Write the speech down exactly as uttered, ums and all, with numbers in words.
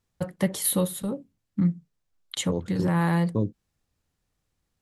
Baktaki sosu. Hı, çok Sosu güzel. çok